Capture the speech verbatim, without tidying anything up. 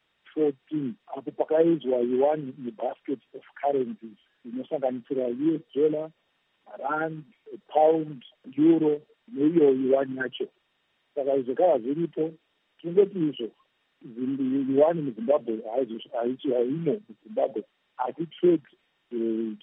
fourteen apo pakaizwa yuan nebaskets of currencies inosanganisira U S dollar, rand, pound, euro neiyo yuan yacho. Saka izvo kava zviripo, tingoti izvo yuan muZimbabwe haino muZimbabwe, hati trade